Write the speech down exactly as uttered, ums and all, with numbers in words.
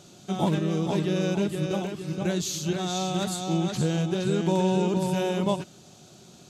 مرغ گرفتم رشته از او که دل برد ما